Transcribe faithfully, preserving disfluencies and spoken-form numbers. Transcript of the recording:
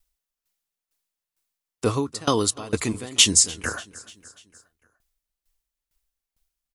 The hotel is by the convention center.